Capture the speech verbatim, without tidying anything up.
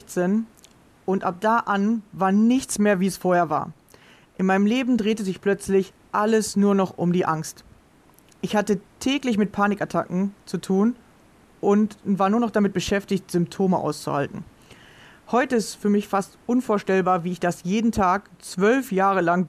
und ab da an war nichts mehr, wie es vorher war. In meinem Leben drehte sich plötzlich alles nur noch um die Angst. Ich hatte täglich mit Panikattacken zu tun und war nur noch damit beschäftigt, Symptome auszuhalten. Heute ist für mich fast unvorstellbar, wie ich das jeden Tag zwölf Jahre lang